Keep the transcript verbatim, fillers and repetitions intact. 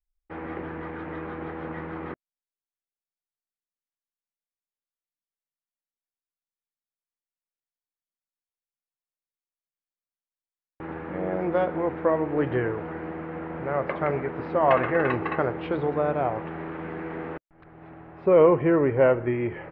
And that will probably do. Now it's time to get the saw out of here and kind of chisel that out. So here we have the